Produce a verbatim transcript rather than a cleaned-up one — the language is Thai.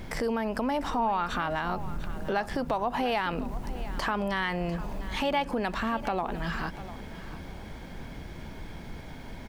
คือมันก็ไม่พอค่ะแล้วแล้วคือปอก็พยายามทำงานให้ได้คุณภาพตลอดนะคะ